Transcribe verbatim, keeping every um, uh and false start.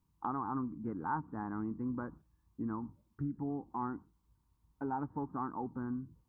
I don't I don't get laughed at or anything, but you know, people aren't. A lot of folks aren't open